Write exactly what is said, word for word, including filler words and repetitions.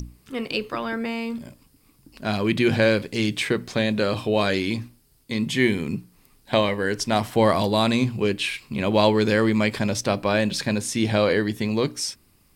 In April or May. Yeah. Uh, we do have a trip planned to Hawaii in June. However, it's not for Aulani, which, you know, while we're there, we might kind of stop by and just kind of see how everything looks.